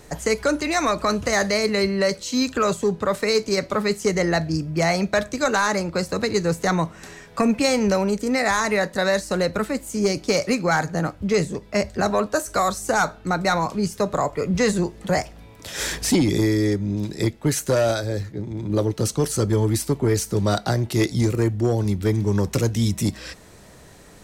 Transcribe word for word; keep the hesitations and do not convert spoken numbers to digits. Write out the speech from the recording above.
Se continuiamo con te, Adele, il ciclo su profeti e profezie della Bibbia, e in particolare in questo periodo stiamo compiendo un itinerario attraverso le profezie che riguardano Gesù, e la volta scorsa abbiamo visto proprio Gesù Re. Sì, e, e questa eh, la volta scorsa abbiamo visto questo, ma anche i re buoni vengono traditi.